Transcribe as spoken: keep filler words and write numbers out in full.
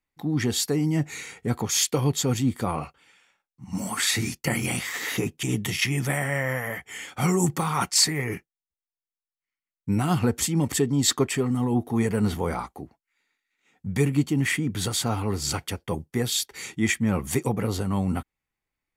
kůže stejně jako z toho, co říkal. Musíte je chytit živé, hlupáci! Náhle přímo před ní skočil na louku jeden z vojáků. Birgitin šíp zasáhl zaťatou pěst, již měl vyobrazenou na